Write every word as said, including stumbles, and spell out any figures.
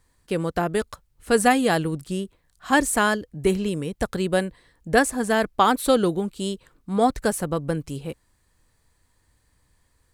کے مطابق فضائی آلودگی ہر سال دہلی میں تقریباً دس ہزار پانچ سو لوگوں کی موت کا سبب بنتی ہے ۔